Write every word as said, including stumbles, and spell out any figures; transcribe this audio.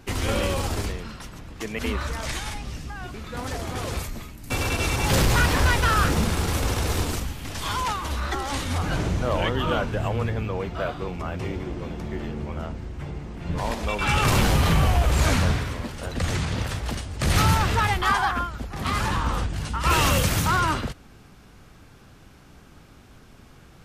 Good nade. Good nade. No, the only reason I, did, I wanted him to wake that boom. I knew he was going to shoot it when I. I don't know. Got another.